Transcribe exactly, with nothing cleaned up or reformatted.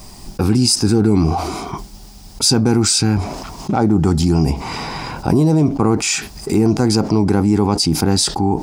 vlízt do domu. Seberu se a jdu do dílny. Ani nevím proč, jen tak zapnu gravírovací fresku